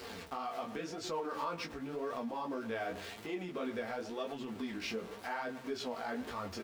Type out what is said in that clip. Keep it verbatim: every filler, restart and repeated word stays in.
uh, a business owner, entrepreneur, a mom or dad, anybody that has levels of leadership, add this will add content.